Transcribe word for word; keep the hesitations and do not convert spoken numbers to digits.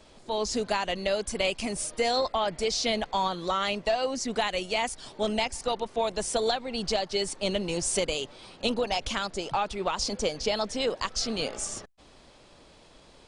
Who got a no today can still audition online. Those who got a yes will next go before the celebrity judges in a new city. In Gwinnett County, Audrey Washington, Channel two Action News.